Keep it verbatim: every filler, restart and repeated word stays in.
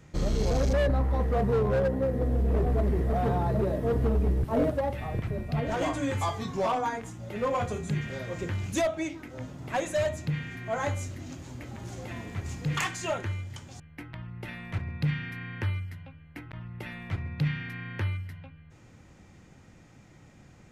Saya nampak problem. Ah, yeah. Okay, okay. Are you back? Can you do it? All right. You know what to do. Yeah. Okay. D O P, yeah. Are you set? All right. Action.